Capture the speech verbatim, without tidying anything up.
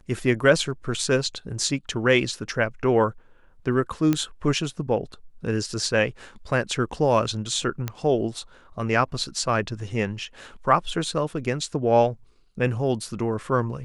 If the aggressor persists and seeks to raise the trapdoor, the recluse pushes the bolt, that is to say, plants her claws into certain holes on the opposite side to the hinge, props herself against the wall, and holds the door firmly.